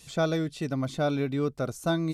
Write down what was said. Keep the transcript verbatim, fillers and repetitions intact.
خوشاله یو چې د مشال ریډیو ترڅنګ